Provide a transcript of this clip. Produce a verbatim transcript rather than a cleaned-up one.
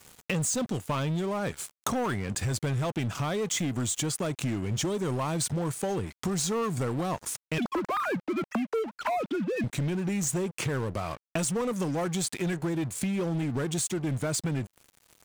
and simplifying your life. Corient has been helping high achievers just like you enjoy their lives more fully, preserve their wealth, and communities they care about. As one of the largest integrated fee-only registered investment